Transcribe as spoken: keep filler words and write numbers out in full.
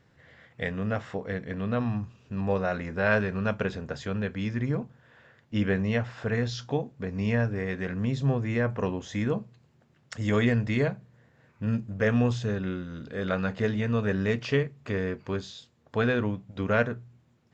en una, en una modalidad, en una presentación de vidrio, y venía fresco, venía de, del mismo día producido, y hoy en día vemos el, el anaquel lleno de leche que pues puede durar